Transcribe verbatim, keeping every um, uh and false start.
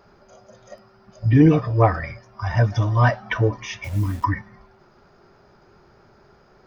Do not worry, I have the light torch in my grip.